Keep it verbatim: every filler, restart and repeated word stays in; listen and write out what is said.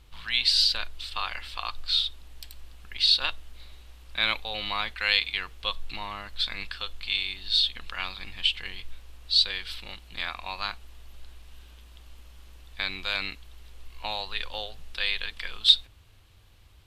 reset Firefox. Reset. And it will migrate your bookmarks and cookies, your browsing history, save, yeah, all that. And then all the old data goes